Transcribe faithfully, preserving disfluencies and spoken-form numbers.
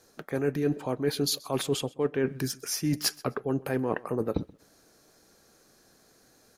Canadian formations also supported this siege at one time or another.